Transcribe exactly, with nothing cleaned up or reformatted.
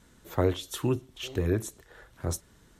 falsch zustellst, hast